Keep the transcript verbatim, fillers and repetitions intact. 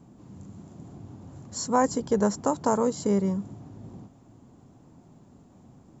сватики до сто второй серии